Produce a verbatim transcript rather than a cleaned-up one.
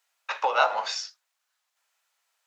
podamos.